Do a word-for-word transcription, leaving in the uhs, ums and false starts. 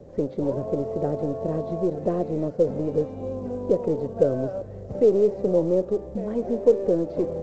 Sentimos a felicidade entrar de verdade em nossas vidas e acreditamos ser esse o momento mais importante